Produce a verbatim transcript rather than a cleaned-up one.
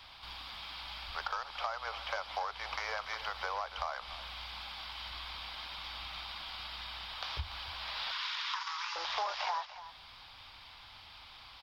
The current time is ten forty p m Eastern Daylight Time. Forecast.